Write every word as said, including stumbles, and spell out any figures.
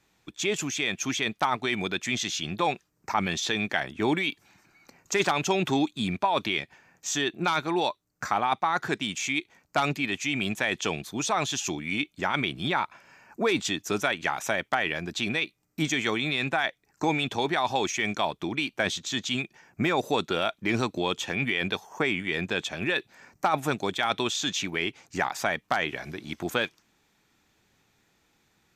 接触线出现大规模的军事行动，他们深感忧虑。这场冲突引爆点是纳戈洛卡拉巴克地区，当地的居民在种族上是属于亚美尼亚，位置则在亚塞拜然的境内。一九九零年代公民投票后宣告独立，但是至今没有获得联合国成员的会员的承认，大部分国家都视其为亚塞拜然的一部分。